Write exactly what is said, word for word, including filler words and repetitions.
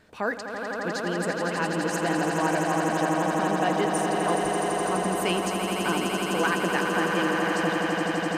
part, which means that we're having to spend a lot of our general fund budgets to help compensate um, the lack of that funding.